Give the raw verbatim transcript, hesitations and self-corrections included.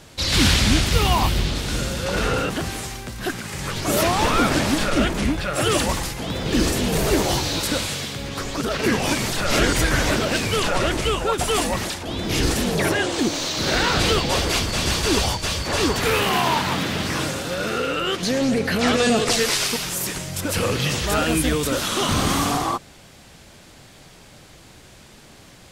準備完了だ。完了だ。